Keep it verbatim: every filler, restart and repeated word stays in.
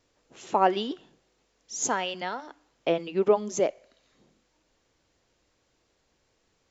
Fali, Saina and Aurangzeb.